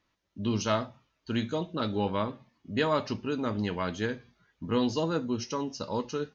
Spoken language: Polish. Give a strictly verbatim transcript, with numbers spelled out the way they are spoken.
Duża, trójkątna głowa, biała czupryna w nieładzie, brązowe błyszczące oczy